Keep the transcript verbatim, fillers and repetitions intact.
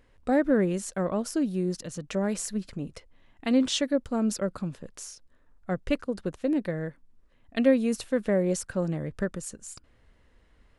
Barberries are also used as a dry sweetmeat and in sugar plums or comfits, are pickled with vinegar, and are used for various culinary purposes.